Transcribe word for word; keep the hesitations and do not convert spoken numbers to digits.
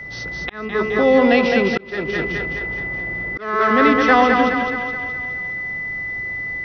and the full nation's attention. There are many challenges